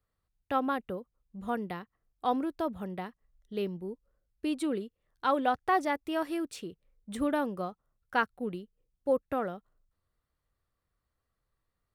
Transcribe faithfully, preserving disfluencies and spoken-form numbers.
tomato, ଭଣ୍ଡା, ଅମୃତଭଣ୍ଡା, ଲେମ୍ବୁ, ପିଜୁଳି ଆଉ ଲତା ଜାତୀୟ ହେଉଛି ଝୁଡ଼ଙ୍ଗ, କାକୁଡ଼ି, ପୋଟଳ